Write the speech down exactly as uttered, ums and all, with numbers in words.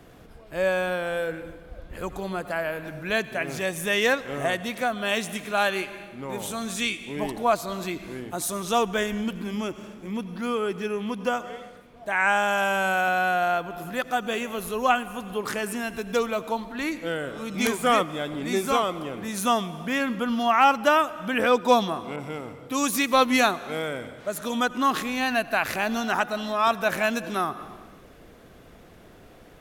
الحكومه تاع البلاد تاع الجزائر هذيك ماهيش ديكلاري في سونجي. بوركوا سونجي؟ سونجاو باه يمد يمدوا يديروا المده تاع بوتفليقه باه يفزوا رواحهم يفضوا الخزينه الدوله كومبلي ويديروا نظام يعني نظام يعني نظام بالمعارضه بالحكومه. تو سي با بيان باسكو ماتنون خيانه تاع خانونا حتى المعارضه خانتنا.